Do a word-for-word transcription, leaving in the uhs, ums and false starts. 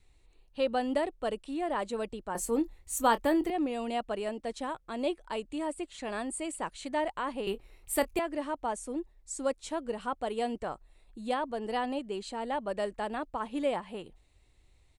हे बंदर परकीय राजवटीपासून स्वातंत्र्य मिळवण्यापर्यंतच्या अनेक ऐतिहासिक क्षणांचे साक्षीदार आहे सत्याग्रहापासून स्वच्छग्रहापर्यंत, या बंदराने देशाला बदलताना पाहिले आहे.